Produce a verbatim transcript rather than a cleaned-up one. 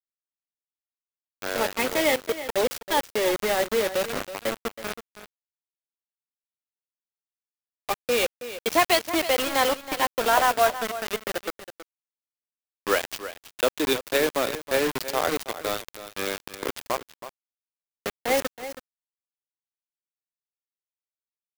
makanya saya tidak usah ya dia ada okay ich habe jetzt hier Berliner Luft Pina Colada wollte ich habt ihr den Fail mal im Fail des Tages vergangen? Nee, nee, spannend.